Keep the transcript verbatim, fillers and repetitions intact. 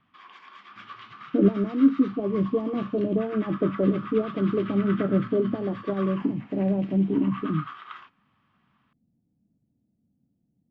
El análisis bayesiano generó una topología completamente resuelta, la cual es mostrada a continuación.